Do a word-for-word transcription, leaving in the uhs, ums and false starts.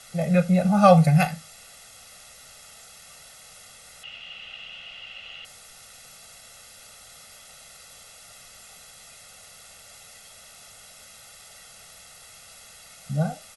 lại được nhận hoa hồng chẳng hạn. Đó.